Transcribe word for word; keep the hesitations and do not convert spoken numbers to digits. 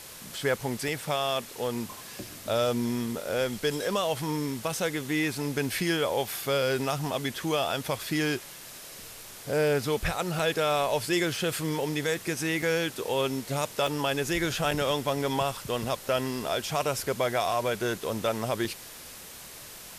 Schwerpunkt Seefahrt und ähm, äh, bin immer auf dem Wasser gewesen, bin viel auf, äh, nach dem Abitur einfach viel äh, so per Anhalter auf Segelschiffen um die Welt gesegelt und habe dann meine Segelscheine irgendwann gemacht und habe dann als Charterskipper gearbeitet und dann habe ich